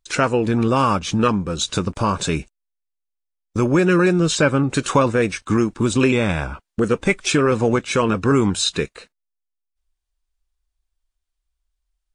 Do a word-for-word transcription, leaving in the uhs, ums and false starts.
traveled in large numbers to the party. The winner in the seven to twelve age group was Lear, with a picture of a witch on a broomstick.